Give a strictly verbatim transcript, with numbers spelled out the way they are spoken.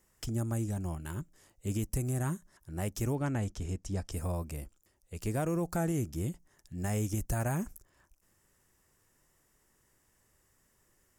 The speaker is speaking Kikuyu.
kinya maiganona, ĩgĩteng'era na ĩkĩrũga na ĩkĩhĩtia kĩhonge, ĩkĩgarũrũka rĩngĩ na ĩgĩtara